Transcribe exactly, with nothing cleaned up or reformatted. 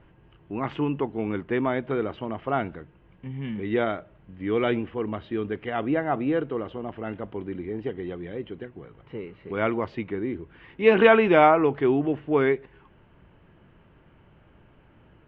un asunto con el tema este de la zona franca. Uh-huh. Ella dio la información de que habían abierto la zona franca por diligencia que ella había hecho, ¿te acuerdas? Sí, sí. Fue algo así que dijo. Y en realidad lo que hubo fue